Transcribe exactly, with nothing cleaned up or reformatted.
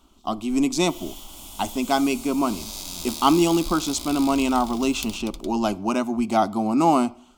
I'll give you an example. I think I make good money. If I'm the only person spending money in our relationship or like whatever we got going on,